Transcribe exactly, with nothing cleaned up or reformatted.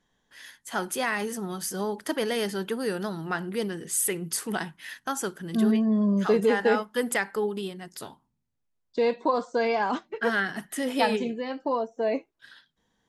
吵架还是什么时候特别累的时候，就会有那种埋怨的心出来，到时候可能就会嗯，对对吵架到对，更加够力的那种。就会破碎啊，啊。感情对，直接破碎。